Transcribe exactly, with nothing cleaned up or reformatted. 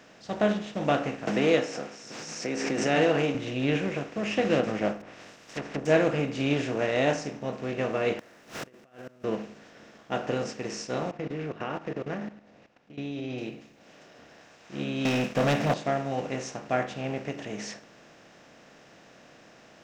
Só para a gente não bater cabeça, se vocês quiserem eu redijo, já estou chegando já. Se vocês quiserem eu redijo essa, enquanto o William vai preparando a transcrição, redijo rápido, né? E, e também transformo essa parte em M P três.